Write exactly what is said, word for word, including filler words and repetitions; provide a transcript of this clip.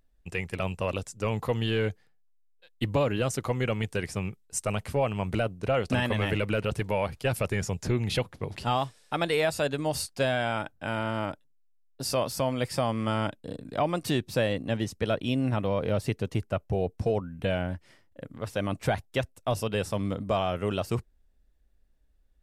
till antalet. De kommer ju i början så kommer ju de inte liksom stanna kvar när man bläddrar, utan nej, de kommer nej, nej. vilja bläddra tillbaka för att det är en sån tung tjock bok. Ja, ja men det är så, du måste uh, så, som liksom uh, ja men typ säg när vi spelar in här då, jag sitter och tittar på podd uh, vad säger man, tracket, alltså det som bara rullas upp